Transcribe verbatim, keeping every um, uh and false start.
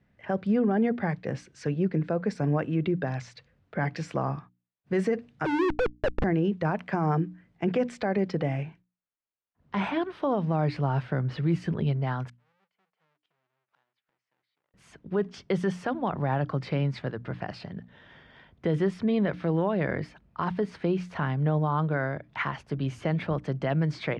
help you run your practice so you can focus on what you do best, practice law. Visit attorney dot com and get started today. A handful of large law firms recently announced, which is a somewhat radical change for the profession. Does this mean that for lawyers, office face time no longer has to be central to demonstrate